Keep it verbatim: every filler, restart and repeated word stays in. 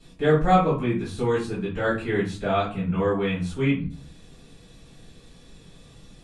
They're probably the source of the dark-haired stock in Norway and Sweden.